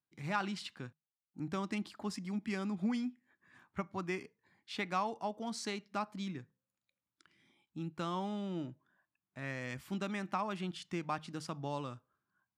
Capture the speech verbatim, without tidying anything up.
realística. Então eu tenho que conseguir um piano ruim para poder chegar ao, ao conceito da trilha. Então, é fundamental a gente ter batido essa bola